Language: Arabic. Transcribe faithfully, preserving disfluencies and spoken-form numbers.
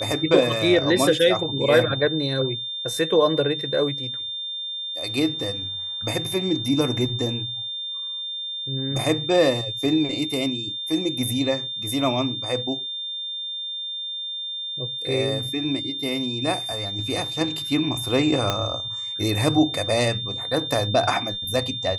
بحب تيتو خطير، آه، لسه مانستر شايفه من قريب، خوجان عجبني قوي، حسيته اندر ريتد قوي تيتو. جدا. بحب فيلم الديلر جدا. مم. بحب آه، فيلم ايه تاني، فيلم الجزيرة، جزيرة واحد بحبه. آه، اوكي. فيلم ايه تاني، لا يعني في افلام كتير مصرية، الارهاب والكباب والحاجات بتاعت بقى احمد زكي بتاعت